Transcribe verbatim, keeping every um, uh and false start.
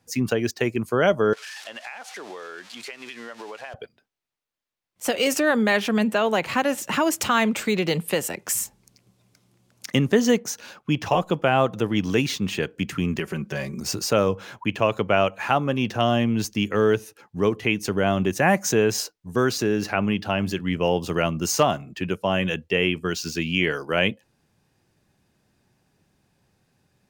seems like it's taken forever. And afterwards, you can't even remember what happened. So is there a measurement, though? Like, how does how is time treated in physics? In physics, we talk about the relationship between different things. So we talk about how many times the Earth rotates around its axis versus how many times it revolves around the sun to define a day versus a year, right?